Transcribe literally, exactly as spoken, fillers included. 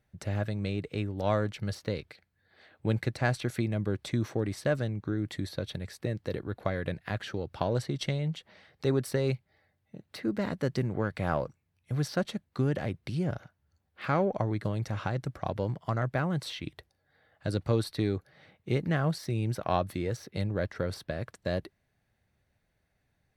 to having made a large mistake. When catastrophe number two forty-seven grew to such an extent that it required an actual policy change, they would say, "Too bad that didn't work out. It was such a good idea. How are we going to hide the problem on our balance sheet?" As opposed to, "It now seems obvious in retrospect that